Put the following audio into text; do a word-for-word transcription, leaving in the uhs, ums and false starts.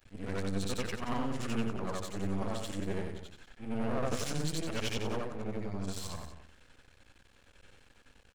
You know, it's been such a common theme for us during the last few days. You know, our friends, I should like living on this song.